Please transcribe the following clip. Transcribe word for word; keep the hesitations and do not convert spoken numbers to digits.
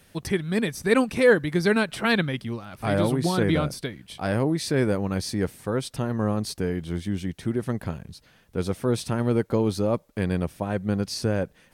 Well, ten minutes. They don't care because they're not trying to make you laugh. They I just want to be that. on stage. I always say that when I see a first-timer on stage, there's usually two different kinds. There's a first-timer that goes up and in a five-minute set